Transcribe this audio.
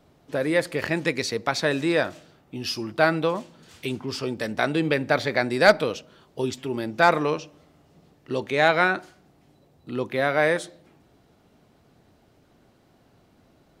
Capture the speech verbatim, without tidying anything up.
Es que gente que se pasa el día insultando e incluso intentando inventarse candidatos o instrumentarlos, lo que haga, lo que haga es